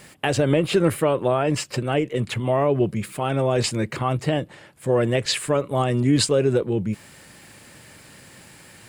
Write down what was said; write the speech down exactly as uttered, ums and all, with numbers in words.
As I mentioned in Frontlines, tonight and tomorrow we'll be finalizing the content for our next Frontline newsletter that will be